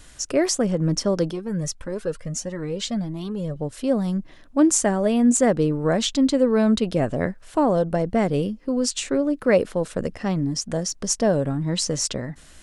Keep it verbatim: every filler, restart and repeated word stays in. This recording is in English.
Scarcely had Matilda given this proof of consideration and amiable feeling when Sally and Zebby rushed into the room together, followed by Betty, who was truly grateful for the kindness thus bestowed on her sister.